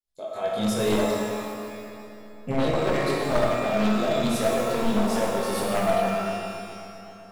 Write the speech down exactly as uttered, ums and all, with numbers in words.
cada quince días. Y me di cuenta que esto es fundamentalmente iniciar los términos de posicionamiento.